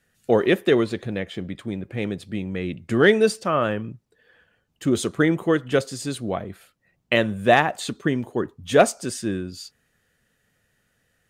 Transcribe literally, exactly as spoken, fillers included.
or if there was a connection between the payments being made during this time to a Supreme Court justice's wife and that Supreme Court justice's